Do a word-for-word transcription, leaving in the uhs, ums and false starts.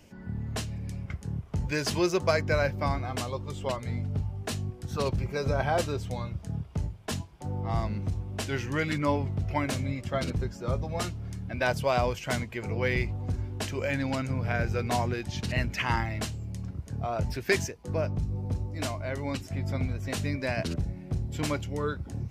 This was a bike that I found at my local swap meet. So because I have this one, um, there's really no point in me trying to fix the other one. And that's why I was trying to give it away to anyone who has the knowledge and time uh, to fix it. But, you know, everyone keeps telling me the same thing, that too much work